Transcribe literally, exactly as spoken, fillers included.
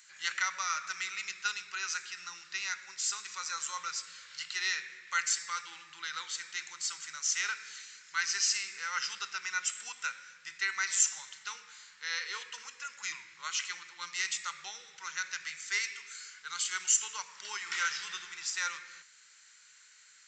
e acaba também limitando a empresa que não tem a condição de fazer as obras, de querer participar do, do leilão sem ter condição financeira, mas esse ajuda também na disputa de ter mais desconto. Então, é, eu estou muito tranquilo, eu acho que o ambiente está bom, o projeto é bem feito, nós tivemos todo o apoio e ajuda do Ministério